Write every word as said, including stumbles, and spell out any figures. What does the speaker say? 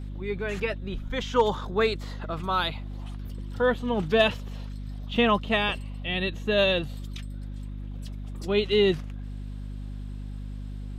we are going to get the official weight of my personal best channel cat, and it says weight is